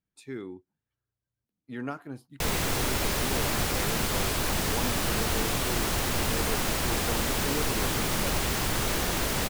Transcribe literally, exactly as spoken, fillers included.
Two, you're not going to. You can't